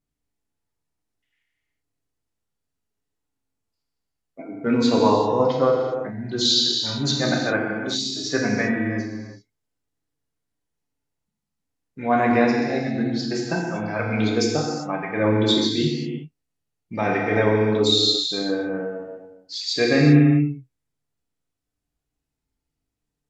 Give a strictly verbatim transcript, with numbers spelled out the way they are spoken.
ألفين وسبعتاشر كان ويندوز كان ويندوز كام آخرها؟ كان ويندوز سبعة باين الجهاز. وأنا الجهاز بتاعي كان ويندوز فيستا، لو أنت عارف ويندوز فيستا، بعد كده ويندوز إكس بي، بعد كده ويندوز آه، سبعة.